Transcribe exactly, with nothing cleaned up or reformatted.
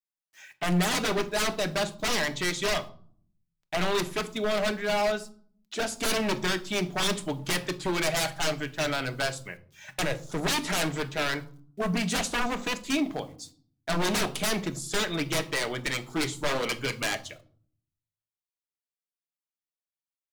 And now they're without their best player in Chase Young. At only five thousand one hundred dollars, just getting the thirteen points will get the two and a half times return on investment. And a three times return would be just over fifteen points. And we know Ken can certainly get there with an increased roll and a good matchup.